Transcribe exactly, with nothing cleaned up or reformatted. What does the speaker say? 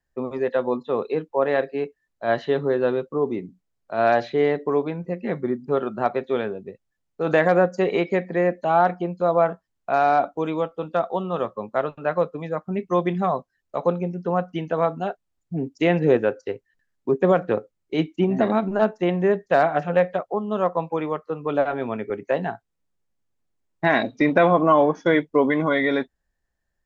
তুমি যেটা বলছো, এরপরে আর কি আহ, সে হয়ে যাবে প্রবীণ। আহ, সে প্রবীণ থেকে বৃদ্ধর ধাপে চলে যাবে। তো দেখা যাচ্ছে এক্ষেত্রে তার কিন্তু আবার আহ পরিবর্তনটা অন্যরকম, কারণ দেখো তুমি যখনই প্রবীণ হও তখন কিন্তু তোমার চিন্তা ভাবনা চেঞ্জ হয়ে যাচ্ছে, বুঝতে পারছো? এই চিন্তা হ্যাঁ, ভাবনা চেঞ্জেরটা আসলে একটা অন্যরকম পরিবর্তন বলে আমি মনে করি, তাই না? হ্যাঁ, চিন্তা ভাবনা অবশ্যই প্রবীণ হয়ে গেলে